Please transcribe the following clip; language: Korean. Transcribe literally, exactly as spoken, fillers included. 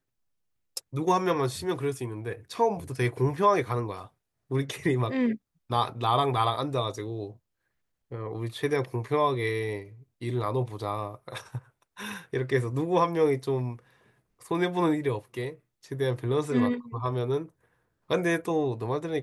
누구 한 명만 쉬면 그럴 수 있는데 처음부터 되게 공평하게 가는 거야. 우리끼리 막 응, 나, 나랑 나랑 앉아가지고 어, 우리 최대한 공평하게 일을 나눠보자. 이렇게 해서 누구 한 명이 좀 손해보는 일이 없게 최대한 밸런스를 응, 맞춰서 하면은 아, 근데 또 너 말 들으니까